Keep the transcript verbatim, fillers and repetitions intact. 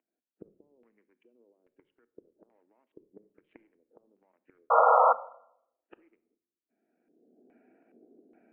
The following is a generalized description of how a lawsuit may proceed in a common law jurisdiction.